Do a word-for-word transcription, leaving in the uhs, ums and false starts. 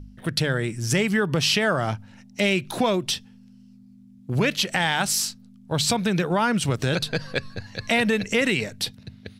Secretary Xavier Becerra a, quote, witch ass, or something that rhymes with it, and an idiot.